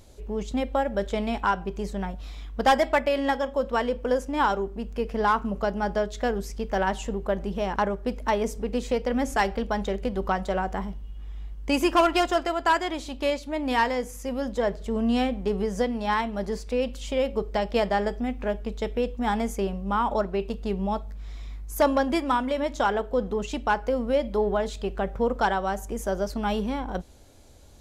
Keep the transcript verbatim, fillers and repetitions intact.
पूछने पर बच्चे ने आप बीती सुनाई। बता दें, पटेल नगर कोतवाली पुलिस ने आरोपित के खिलाफ मुकदमा दर्ज कर उसकी तलाश शुरू कर दी है। आरोपित आईएसबीटी क्षेत्र में साइकिल पंचर की दुकान चलाता है। तीसरी खबर के चलते बता दें, ऋषिकेश में न्यायालय सिविल जज जूनियर डिवीजन न्याय मजिस्ट्रेट श्री गुप्ता की अदालत में ट्रक की चपेट में आने से मां और बेटी की मौत संबंधित मामले में चालक को दोषी पाते हुए दो वर्ष के कठोर कारावास की सजा सुनाई है। अब